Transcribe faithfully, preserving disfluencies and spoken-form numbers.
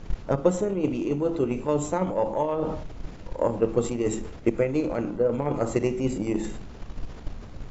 A person may be able to recall some or all of the procedures, depending on the amount of sedatives used.